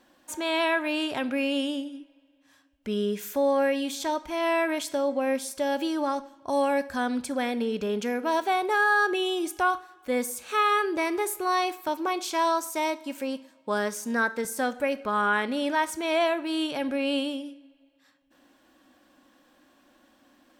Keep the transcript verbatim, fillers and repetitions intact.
Mary and Bree. Before you shall perish, the worst of you all, or come to any danger of enemy's thrall, this hand and this life of mine shall set you free. Was not this of brave bonny lass Mary and Bree?